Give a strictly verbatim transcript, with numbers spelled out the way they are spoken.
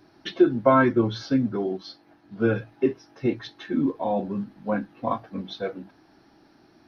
Boosted by those singles, the It Takes Two album went platinum seven times.